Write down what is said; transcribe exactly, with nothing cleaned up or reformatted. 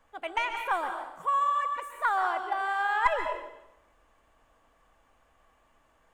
มันเป็นแม่ประเสริฐโคตรประเสริฐเลย